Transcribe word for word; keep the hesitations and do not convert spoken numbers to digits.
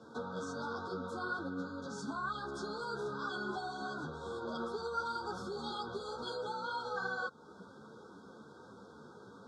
It's like a diamond, you just have to find it. If you ever feel like giving up.